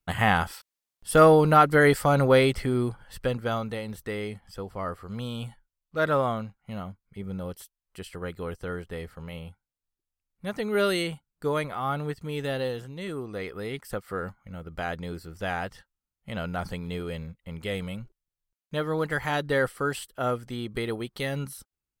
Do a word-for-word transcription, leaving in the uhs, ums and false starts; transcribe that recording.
and a half. So not very fun way to spend Valentine's Day so far for me, let alone, you know, even though it's just a regular Thursday for me. Nothing really going on with me that is new lately, except for, you know, the bad news of that. You know, nothing new in, in gaming. Neverwinter had their first of the beta weekends.